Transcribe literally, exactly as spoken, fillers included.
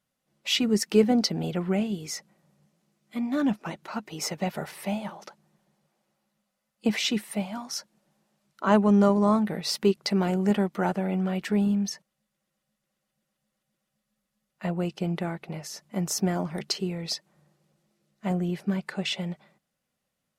She was given to me to raise, and none of my puppies have ever failed. If she fails, I will no longer speak to my litter brother in my dreams. I wake in darkness and smell her tears. I leave my cushion